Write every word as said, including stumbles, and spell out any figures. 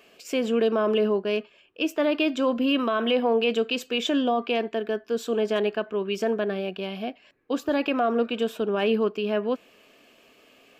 से जुड़े मामले हो गए, इस तरह के जो भी मामले होंगे जो कि स्पेशल लॉ के अंतर्गत सुने जाने का प्रोविज़न बनाया गया है, उस तरह के मामलों की जो सुनवाई होती है वो